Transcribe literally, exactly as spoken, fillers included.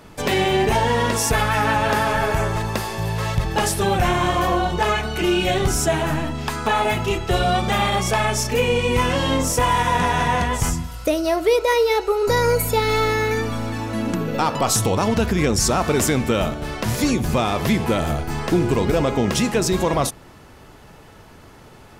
Esperança, Pastoral da Criança, para que todas as crianças tenham vida em abundância. A Pastoral da Criança apresenta Viva a Vida, um programa com dicas e informações